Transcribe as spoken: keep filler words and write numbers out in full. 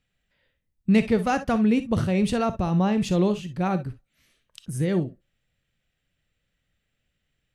נקבה תמליט בחיים שלה פעמיים שלוש גג. זהו.